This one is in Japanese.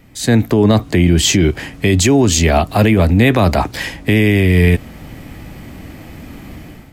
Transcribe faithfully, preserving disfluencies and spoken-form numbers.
戦闘になっている州、えー、ジョージアあるいはネバダ、えー